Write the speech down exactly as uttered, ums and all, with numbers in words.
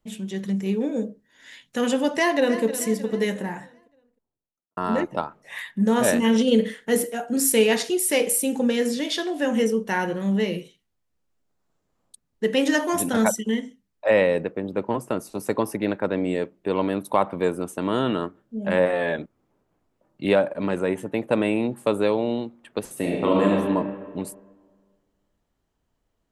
no dia trinta e um, então eu já vou ter a grana que eu preciso para poder entrar. Né? Ah, tá. Nossa, É. imagina. Mas eu não sei, acho que em se- cinco meses a gente já não vê um resultado, não vê? Depende da De- na ca- constância, né? É, depende da constância. Se você conseguir ir na academia pelo menos quatro vezes na semana, Hum. é, e a- mas aí você tem que também fazer um, tipo assim, pelo menos uma, uns